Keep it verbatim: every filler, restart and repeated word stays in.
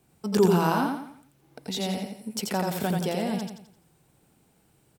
druhá, že čeká ve frontě.